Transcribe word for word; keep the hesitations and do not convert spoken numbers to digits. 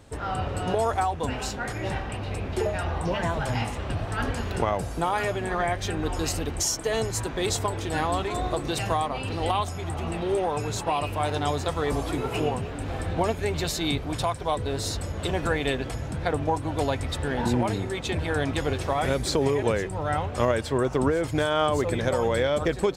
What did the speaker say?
More albums. More albums. Wow. Now I have an interaction with this that extends the base functionality of this product and allows me to do more with Spotify than I was ever able to before. One of the things you'll see, we talked about this integrated, kind of more Google-like experience. So why don't you reach in here and give it a try? Absolutely. All right, so we're at the Riv now. So we can head our way up. It puts